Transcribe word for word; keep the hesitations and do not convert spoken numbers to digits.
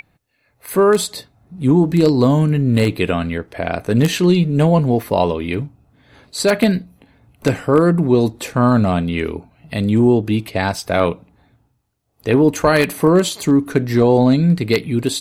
First, you will be alone and naked on your path. Initially, no one will follow you. Second, the herd will turn on you, and you will be cast out. They will try at first through cajoling to get you to